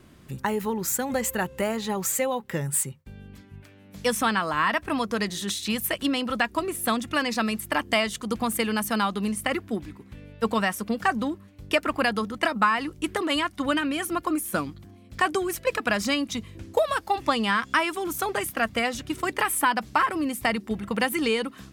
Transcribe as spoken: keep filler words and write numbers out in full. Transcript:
A evolução da estratégia ao seu alcance. Eu sou Ana Lara, promotora de Justiça e membro da Comissão de Planejamento Estratégico do Conselho Nacional do Ministério Público. Eu converso com o Cadu, que é procurador do trabalho e também atua na mesma comissão. Cadu, explica pra gente como acompanhar a evolução da estratégia que foi traçada para o Ministério Público brasileiro